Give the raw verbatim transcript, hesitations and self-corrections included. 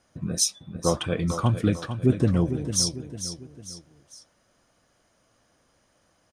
brought her in conflict with the nobles.